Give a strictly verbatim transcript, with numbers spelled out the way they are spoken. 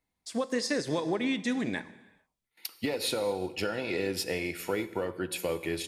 That's what this is. What, what are you doing now? Yeah, so Journey is a freight brokerage focused